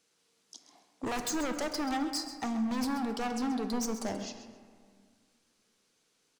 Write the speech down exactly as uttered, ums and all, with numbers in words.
La tour est attenante à une maison de gardien de deux étages.